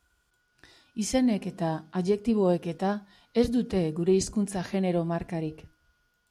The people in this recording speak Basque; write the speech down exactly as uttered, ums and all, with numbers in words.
Izenek eta adjektiboek eta ez dute gure hizkuntza genero markarik.